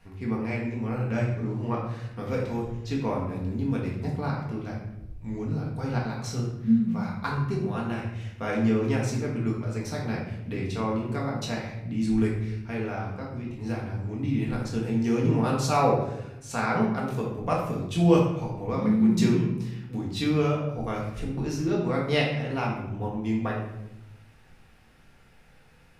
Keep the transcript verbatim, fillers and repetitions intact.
khi mà nghe những món ăn ở đây, có đúng không ạ? Nói vậy thôi, chứ còn là nếu như mà để nhắc lại tôi lại muốn là quay lại Lạng Sơn Ừm. và ăn tiếp món ăn này. Và nhớ nha, xin phép được lược lại danh sách này để cho những các bạn trẻ đi du lịch hay là các vị thính giả nào muốn đi đến Lạng Sơn hãy nhớ những món ăn sau. Sáng ăn phở một bát phở chua hoặc một bát bánh cuốn trứng. Buổi trưa hoặc là trong bữa giữa bữa ăn nhẹ hãy làm một món miếng bánh